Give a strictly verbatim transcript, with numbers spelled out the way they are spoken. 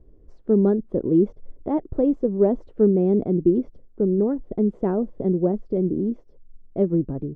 for months at least, that place of rest for man and beast, from north and south and west and east, everybody.